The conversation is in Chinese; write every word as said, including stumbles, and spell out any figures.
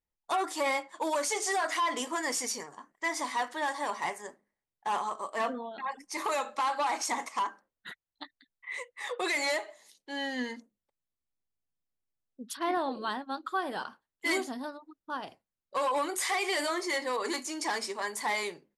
OK，我是知道他离婚的事情了，但是还不知道他有孩子。呃，我我要我八之后要八卦一下他。我感觉，嗯，你猜的蛮蛮快的，比我对，想象中的快。我我们猜这个东西的时候，我就经常喜欢猜，